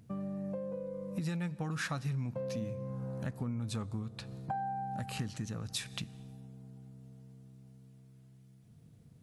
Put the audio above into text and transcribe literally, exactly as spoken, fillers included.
এই যেন এক বড় স্বাধীন মুক্তি, এক অন্য জগৎ, এক খেলতে যাওয়ার ছুটি।